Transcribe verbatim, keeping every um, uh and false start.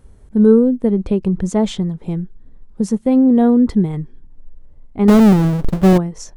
The mood that had taken possession of him was a thing known to men and unknown to boys.